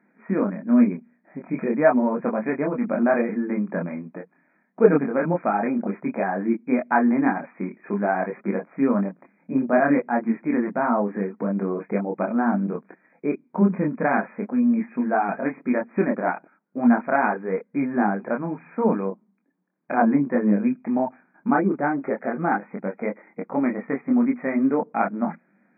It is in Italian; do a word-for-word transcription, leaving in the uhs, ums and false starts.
Noi ci crediamo, insomma, crediamo di parlare lentamente. Quello che dovremmo fare in questi casi è allenarsi sulla respirazione, imparare a gestire le pause quando stiamo parlando e concentrarsi quindi sulla respirazione tra una frase e l'altra. Non solo rallenta il ritmo, ma aiuta anche a calmarsi, perché è come se stessimo dicendo a no,